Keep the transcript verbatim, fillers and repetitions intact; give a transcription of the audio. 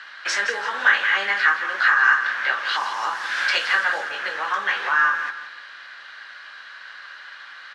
ฉันดูห้องใหม่ให้นะคะคุณลูกค้าเดี๋ยวขอเช็คทางระบบนิดนึงว่าห้องไหนว่าง